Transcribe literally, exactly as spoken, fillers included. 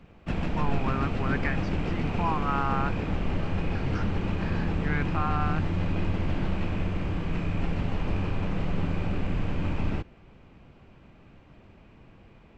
问我的我的感情近况啊，因为他